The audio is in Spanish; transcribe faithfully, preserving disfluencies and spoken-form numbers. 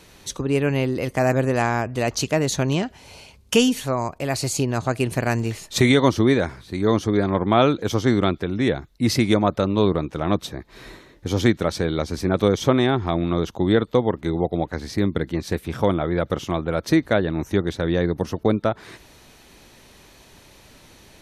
Descubrieron el, el cadáver de la, de la chica, de Sonia. ¿Qué hizo el asesino, Joaquín Ferrandiz? Siguió con su vida, siguió con su vida normal, eso sí, durante el día, y siguió matando durante la noche. Eso sí, tras el asesinato de Sonia, aún no descubierto, porque hubo, como casi siempre, quien se fijó en la vida personal de la chica y anunció que se había ido por su cuenta.